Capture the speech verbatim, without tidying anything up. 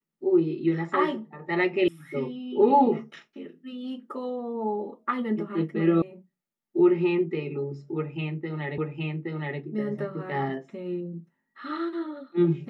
Uy, y una salsa Ay, tártara que Uf, sí, qué rico. Ay, me estoy pero antojaste, urgente, Luz, urgente, una, are- urgente, una me arepita de esas picadas. antojaste. ¡Ah! Mm.